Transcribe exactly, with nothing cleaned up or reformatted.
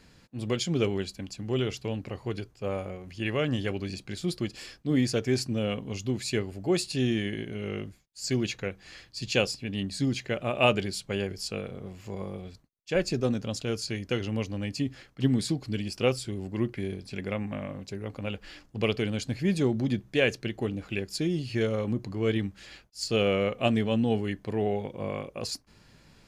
С большим удовольствием, тем более, что он проходит а, в Ереване, я буду здесь присутствовать. Ну и, соответственно, жду всех в гости. Ссылочка сейчас, вернее, не ссылочка, а адрес появится в чате данной трансляции. И также можно найти прямую ссылку на регистрацию в группе телеграм, телеграм-канале Лаборатория научных видео. Будет пять прикольных лекций. Мы поговорим с Анной Ивановой про